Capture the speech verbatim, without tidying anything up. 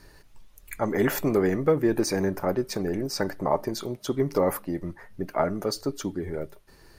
Am elften November wird es einen traditionellen Sankt Martins-Umzug im Dorf geben, mit allem was dazugehört.